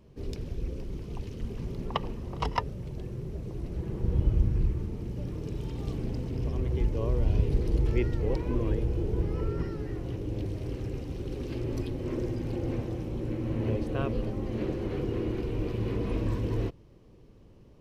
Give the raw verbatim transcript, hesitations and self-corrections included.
kami kay Dora with Botnoy. Okay, stop.